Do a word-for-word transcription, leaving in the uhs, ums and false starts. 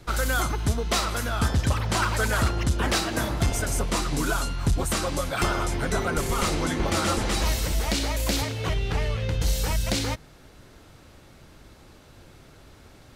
Ka na, bumaba ka na, bakbak ka na. Anak ka na, sasapak mo lang. Wasak ang mga harap, handa ka na bang muling mangarap.